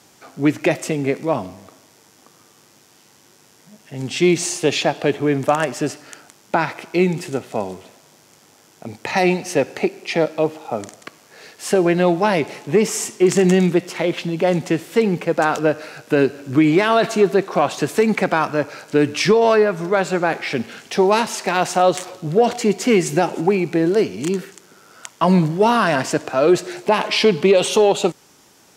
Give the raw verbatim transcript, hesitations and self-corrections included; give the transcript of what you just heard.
with getting it wrong. And Jesus, the shepherd who invites us back into the fold and paints a picture of hope. So in a way, this is an invitation again to think about the, the reality of the cross, to think about the, the joy of resurrection, to ask ourselves what it is that we believe and why, I suppose, that should be a source of